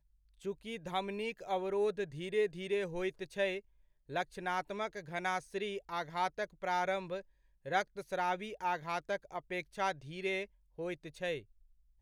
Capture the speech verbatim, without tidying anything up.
चूँकि धमनीक अवरोध धीरे धीरे होइत छै, लक्षणात्मक घनास्री आघातक प्रारम्भ रक्तस्रावी आघातक अपेक्षा धीरे होइत छै।